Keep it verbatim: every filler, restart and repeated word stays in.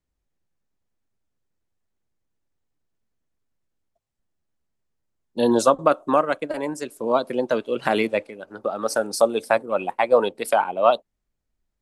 نظبط مرة كده ننزل في الوقت اللي انت بتقول عليه ده كده، نبقى مثلا نصلي الفجر ولا حاجة ونتفق على وقت